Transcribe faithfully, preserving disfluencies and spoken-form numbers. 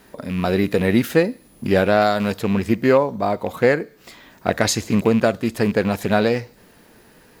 en Madrid-Tenerife, y ahora nuestro municipio va a acoger a casi cincuenta artistas internacionales